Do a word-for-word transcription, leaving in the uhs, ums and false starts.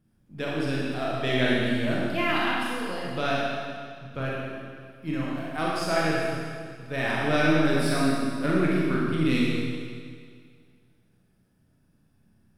that was an a big idea. But but, you know, outside of that, well, I don't want to sound, I don't want to keep repeating